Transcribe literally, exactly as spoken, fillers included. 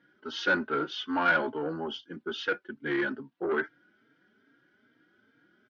The center smiled almost imperceptibly, and the boy